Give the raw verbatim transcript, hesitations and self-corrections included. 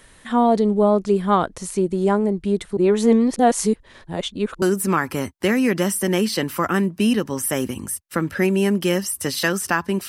hard and worldly heart to see the young and beautiful Foods Market. They're your destination for unbeatable savings, from premium gifts to show-stopping